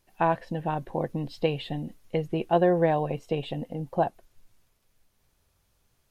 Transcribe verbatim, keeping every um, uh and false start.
Oxnevodporten station is the other railway station in Klepp.